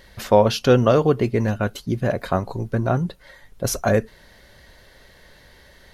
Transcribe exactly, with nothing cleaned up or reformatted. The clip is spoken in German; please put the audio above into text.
erforschte neurodegenerative Erkrankung benannt, das Alzheimer